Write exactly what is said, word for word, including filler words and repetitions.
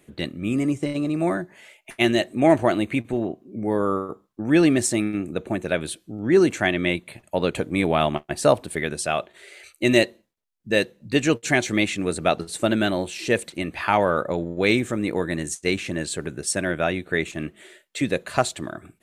didn't mean anything anymore. And that more importantly, people were really missing the point that I was really trying to make, although it took me a while myself to figure this out, in that that digital transformation was about this fundamental shift in power away from the organization as sort of the center of value creation to the customer.